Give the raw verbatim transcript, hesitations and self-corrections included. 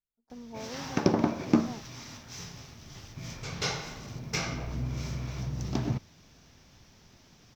어떤 거 올려주세요.